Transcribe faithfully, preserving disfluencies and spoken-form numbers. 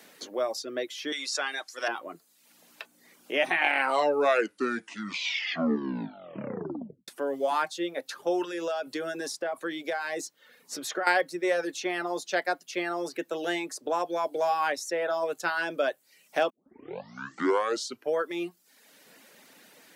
as well, so make sure you sign up for that one. Yeah. All right. Thank you for watching. I totally love doing this stuff for you guys. Subscribe to the other channels. Check out the channels. Get the links. Blah, blah, blah. I say it all the time, but help guys support me.